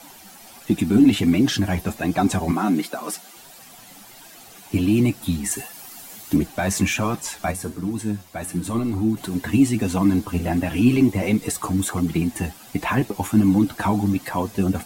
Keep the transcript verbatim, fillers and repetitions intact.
Für gewöhnliche Menschen reicht oft ein ganzer Roman nicht aus. Helene Giese, die mit weißen Shorts, weißer Bluse, weißem Sonnenhut und riesiger Sonnenbrille an der Reling der M S Kungsholm lehnte, mit halb offenem Mund Kaugummi kaute und auf